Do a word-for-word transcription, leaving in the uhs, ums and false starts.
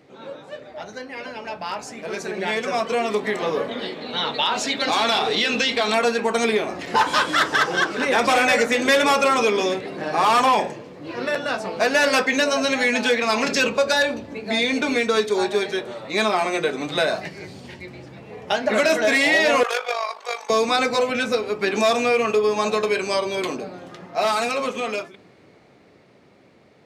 അത് തന്നെയാണ് നമ്മുടെ ബാർ സീക്വൻസ് മാത്രമാണ് ഇതൊക്കെ ഉള്ളത്. ആ ബാർ സീക്വൻസ് ആണോ? ഈ എന്താ ഈ കണ്ണാട പൊട്ടം കളിക്കാണ്? ഞാൻ പറയണേ സിനിമയിൽ മാത്രമാണോ ഇതുള്ളത്? ആണോ? അല്ല അല്ല പിന്നെ എന്താ വീണ്ടും ചോദിക്കണം. നമ്മൾ ചെറുപ്പക്കാർ വീണ്ടും വീണ്ടും അത് ചോദിച്ചു ചോദിച്ച് ഇങ്ങനെ നാണം കണ്ടായിരുന്നു. മനസ്സിലായ? ഇവിടെ സ്ത്രീകളുണ്ട്, ബഹുമാനക്കുറവിൽ പെരുമാറുന്നവരുണ്ട്, ബഹുമാനത്തോടെ പെരുമാറുന്നവരുണ്ട്. അത് ആണുങ്ങളുടെ പ്രശ്നമല്ല.